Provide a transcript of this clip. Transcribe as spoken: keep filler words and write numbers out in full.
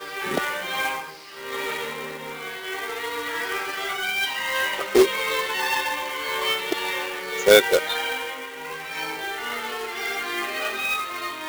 ساتر.